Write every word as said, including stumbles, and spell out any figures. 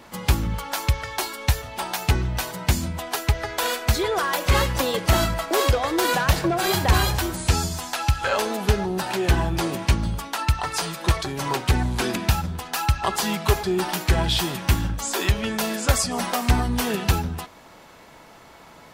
De like a fita, o dono das novidades. Lève-nous qui est allé, un petit côté m'a trouvé, un petit côté qui caché, civilisation pas maniée.